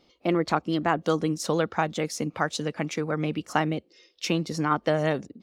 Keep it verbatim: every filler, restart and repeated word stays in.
and we're talking about building solar projects in parts of the country where maybe climate change is not the